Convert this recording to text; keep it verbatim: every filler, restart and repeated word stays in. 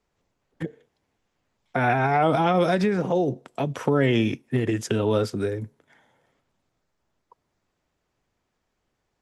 I, I I just hope, I pray that it's a what's the name?